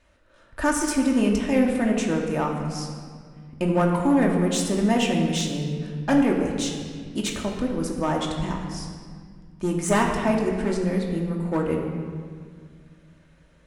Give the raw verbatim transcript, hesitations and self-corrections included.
constituted the entire furniture of the office, in one corner of which stood a measuring machine, under which each culprit was obliged to pass, the exact height of the prisoners being recorded